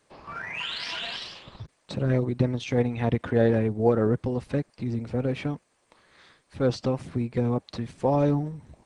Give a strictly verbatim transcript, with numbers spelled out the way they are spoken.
Today I'll be demonstrating how to create a water ripple effect using Photoshop. First off, we go up to File,